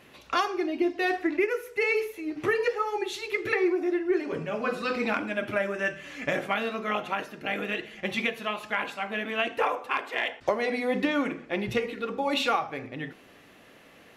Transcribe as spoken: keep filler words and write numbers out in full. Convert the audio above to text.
I'm gonna get that for little Stacy and bring it home and she can play with it. And really, when no one's looking, I'm gonna play with it. And if my little girl tries to play with it and she gets it all scratched, I'm gonna be like, don't touch it. Or maybe you're a dude and you take your little boy shopping and you're